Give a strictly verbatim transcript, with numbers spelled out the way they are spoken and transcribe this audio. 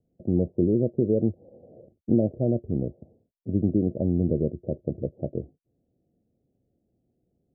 muskulöser zu werden, mein kleiner Penis, wegen dem ich einen Minderwertigkeitskomplex hatte.